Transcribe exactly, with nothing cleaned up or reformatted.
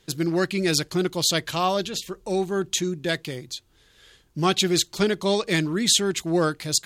has been working as a clinical psychologist for over two decades. Much of his clinical and research work has